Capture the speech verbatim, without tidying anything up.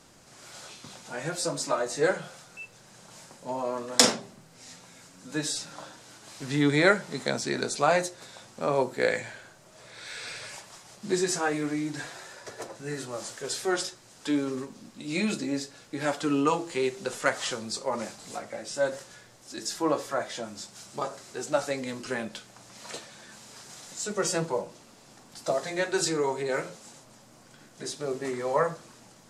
I have some slides here on uh, this view here. You can see the slides. Okay, this is how you read these ones, because first to use these you have to locate the fractions on it. Like I said, it's full of fractions, but there's nothing in print. It's super simple. Starting at the zero here, this will be your